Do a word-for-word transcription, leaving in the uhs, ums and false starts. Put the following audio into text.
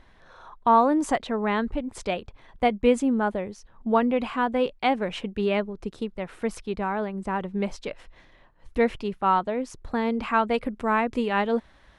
all in such a rampant state that busy mothers wondered how they ever should be able to keep their frisky darlings out of mischief. Thrifty fathers planned how they could bribe the idle